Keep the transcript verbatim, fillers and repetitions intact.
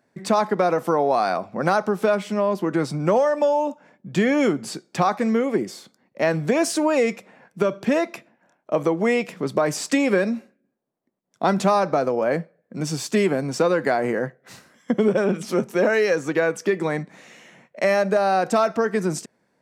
talk about it for a while. We're not professionals. We're just normal dudes talking movies. And this week, the pick of the week was by Steven. I'm Todd, by the way. And this is Steven, this other guy here. There he is, the guy that's giggling. And uh, Todd Perkins and Steven.